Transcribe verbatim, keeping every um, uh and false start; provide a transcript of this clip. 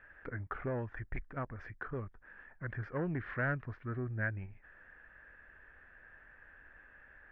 and clothes he picked up as he could, and his only friend was little Nanny.